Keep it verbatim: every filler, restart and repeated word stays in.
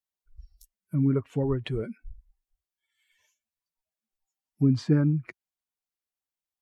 and we look forward to it. When sin